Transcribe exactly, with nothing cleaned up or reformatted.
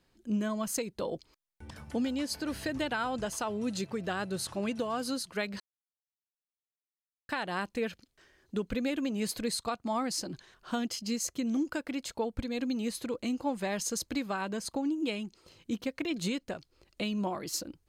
não aceitou. O ministro federal da Saúde e Cuidados com Idosos, Greg caráter do primeiro-ministro Scott Morrison, Hunt disse que nunca criticou o primeiro-ministro em conversas privadas com ninguém e que acredita em Morrison.